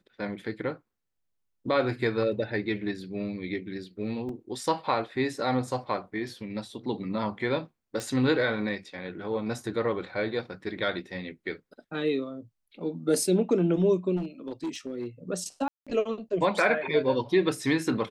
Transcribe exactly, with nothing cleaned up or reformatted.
فاهم الفكرة؟ بعد كده ده هيجيب لي زبون ويجيب لي زبون، والصفحة على الفيس أعمل صفحة على الفيس والناس تطلب منها وكده، بس من غير إعلانات، يعني اللي هو الناس تجرب الحاجة فترجع لي تاني وكده. ايوه، بس ممكن النمو يكون بطيء شويه، بس عادي لو انت هو مش أنت عارف مستعجل. هيبقى بطيء، بس ميزة